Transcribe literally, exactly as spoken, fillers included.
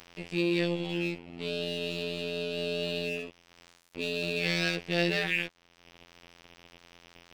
يوم الدين إياك نعبد